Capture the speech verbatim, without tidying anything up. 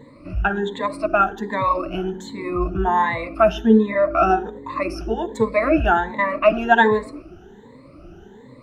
I was just about to go into my freshman year of high school, so very young, and I knew that I was